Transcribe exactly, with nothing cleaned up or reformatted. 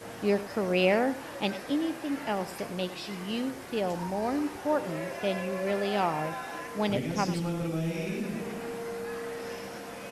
your career, and anything else that makes you feel more important than you really are when it comes to